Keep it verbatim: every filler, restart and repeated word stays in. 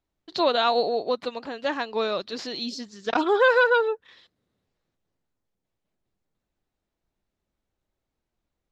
做的啊，我我我怎么可能在韩国有就是医师执照？